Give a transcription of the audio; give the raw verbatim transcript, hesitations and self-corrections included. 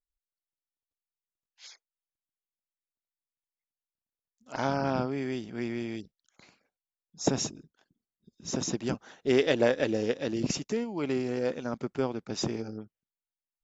Ah oui, oui, oui, oui, oui. Ça, c'est- ça c'est bien. Et elle, a- elle est, elle est excitée ou elle est, elle a un peu peur de passer. euh,